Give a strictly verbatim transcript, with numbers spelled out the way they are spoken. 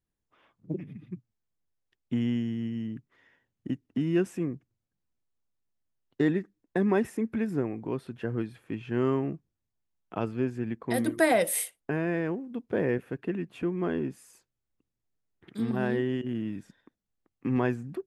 E, e, e assim, ele é mais simplesão. Gosta de arroz e feijão. Às vezes ele É do come. P F. É, um do P F, aquele tio mais. Uhum. Mais. Mais do